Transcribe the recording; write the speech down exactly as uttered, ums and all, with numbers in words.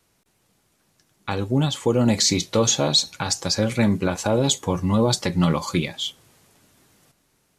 Algunas fueron exitosas hasta ser reemplazadas por nuevas tecnologías.